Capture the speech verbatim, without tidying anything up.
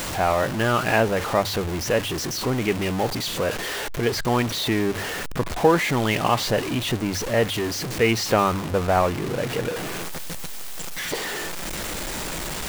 power. Now as I cross over these edges, it's going to give me a multi-split, but it's going to proportionally offset each of these edges based on the value that I give it.